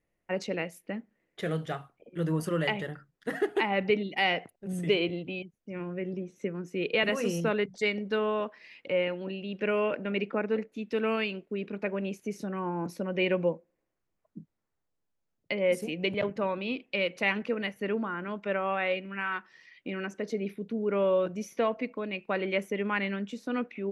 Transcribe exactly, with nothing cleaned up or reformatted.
celeste. Ce l'ho già, lo devo solo Ecco, leggere. è, bell- è Sì. bellissimo, bellissimo, sì. E adesso sto Lui, leggendo eh, un libro, non mi ricordo il titolo, in cui i protagonisti sono, sono dei robot. Eh, sì, sì, degli automi, e c'è anche un essere umano, però è in una, in una specie di futuro distopico nel quale gli esseri umani non ci sono più